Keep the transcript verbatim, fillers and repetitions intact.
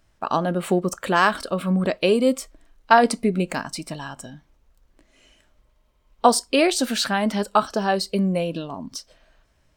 waar Anne bijvoorbeeld klaagt over moeder Edith, uit de publicatie te laten. Als eerste verschijnt Het Achterhuis in Nederland.